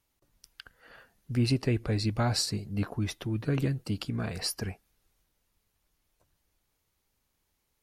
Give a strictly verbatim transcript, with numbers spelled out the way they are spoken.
Visita i Paesi Bassi, di cui studia gli antichi maestri.